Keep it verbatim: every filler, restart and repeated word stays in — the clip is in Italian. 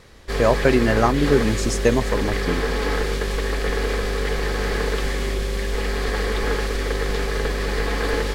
che operi nell'ambito di un sistema formativo.